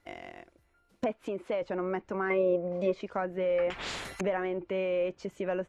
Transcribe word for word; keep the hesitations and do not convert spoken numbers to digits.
eh, pezzi in sé, cioè non metto mai dieci cose veramente eccessive allo